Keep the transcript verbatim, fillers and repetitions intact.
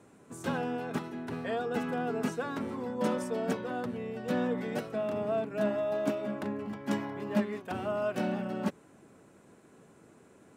Ela está dançando ao som da minha guitarra, minha guitarra.